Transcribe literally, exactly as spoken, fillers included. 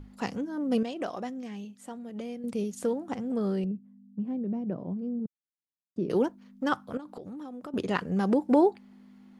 Khoảng, ơ, mười mấy độ ban ngày, xong rồi đêm thì xuống khoảng mười mười hai mười ba độ nhưng chịu lắm, nó nó cũng hông có bị lạnh mà buốt buốt.